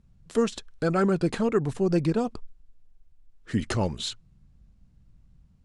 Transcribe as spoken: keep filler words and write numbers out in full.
First, and I'm at the counter before they get up. He comes.